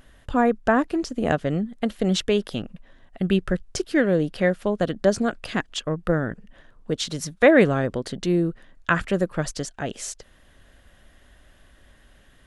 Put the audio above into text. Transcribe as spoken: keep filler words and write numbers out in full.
pie back into the oven and finish baking, and be particularly careful that it does not catch or burn, which it is very liable to do after the crust is iced.